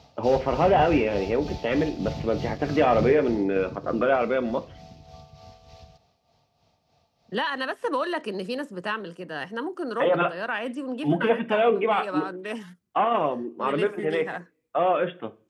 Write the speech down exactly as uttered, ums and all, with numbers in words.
هو فرهده قوي يعني، هي ممكن تعمل، بس ما انت هتاخدي عربيه من هتأجري عربيه من مصر. لا انا بس بقول لك ان في ناس بتعمل كده، احنا ممكن نروح هي بقى بالطياره عادي ونجيب من ممكن ناخد على الطياره ونجيب الطبيعيه ع... بقى عندنا اه عربيه من ونلف هناك. بيها. اه قشطه.